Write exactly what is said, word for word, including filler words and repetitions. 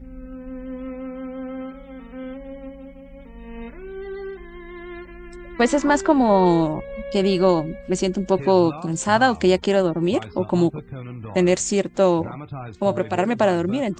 Pues es más como que digo, me siento un poco cansada o que ya quiero dormir o como tener cierto, como prepararme para dormir.